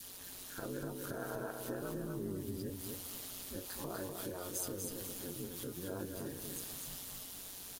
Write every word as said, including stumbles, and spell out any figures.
Haberuka yaramwibye yatwaye fiancé nibyo byagenze